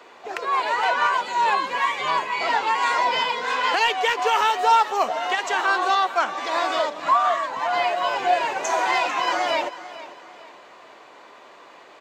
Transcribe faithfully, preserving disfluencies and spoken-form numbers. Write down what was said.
Hey, get your hands off her! Get your hands off her! Get your hands off her!